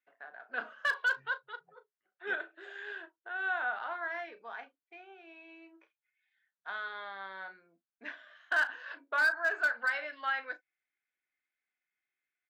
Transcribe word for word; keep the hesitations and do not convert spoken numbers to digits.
that up. No. Oh, all right. Well, I think um Barbara's right in line with